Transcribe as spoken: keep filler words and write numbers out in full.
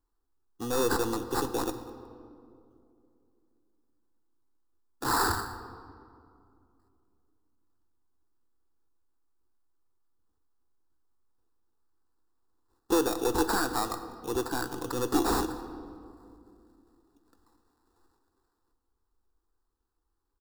没有声音，不是讲的。对的，我就看着他嘛，我就看着他，我跟他比试。